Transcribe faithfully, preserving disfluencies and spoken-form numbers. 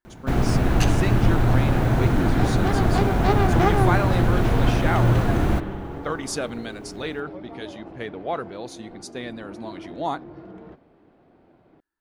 Springs sings your brain and awakens your senses. So when you finally emerge from the shower, thirty-seven minutes later, because you pay the water bill so you can stay in there as long as you want,